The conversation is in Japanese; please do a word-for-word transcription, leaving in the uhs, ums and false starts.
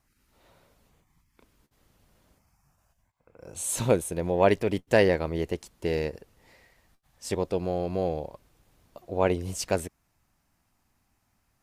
そうですね、もう割とリタイアが見えてきて、仕事ももう終わりに近づ